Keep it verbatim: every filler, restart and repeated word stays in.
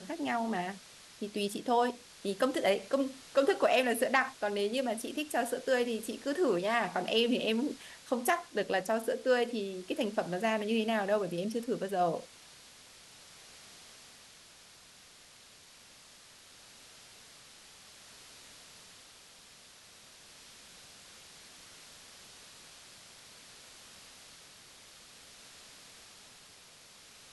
khác nhau mà, thì tùy chị thôi. Thì công thức đấy, công công thức của em là sữa đặc, còn nếu như mà chị thích cho sữa tươi thì chị cứ thử nha. Còn em thì em không chắc được là cho sữa tươi thì cái thành phẩm nó ra nó như thế nào đâu, bởi vì em chưa thử bao giờ.